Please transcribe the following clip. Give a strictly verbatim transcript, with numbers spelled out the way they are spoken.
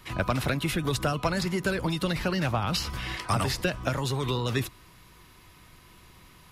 Pan František Dostál, pane řediteli, oni to nechali na vás, ano. Abyste rozhodl vy v